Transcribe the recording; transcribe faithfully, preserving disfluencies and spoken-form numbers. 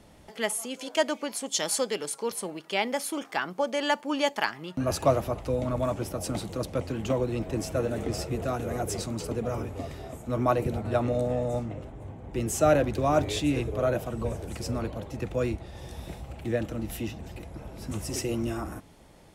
Classifica dopo il successo dello scorso weekend sul campo della Puglia Trani. La squadra ha fatto una buona prestazione sotto l'aspetto del gioco, dell'intensità, dell'aggressività, i ragazzi sono stati bravi. È normale che dobbiamo pensare, abituarci e imparare a far gol, perché sennò le partite poi diventano difficili, perché se non si segna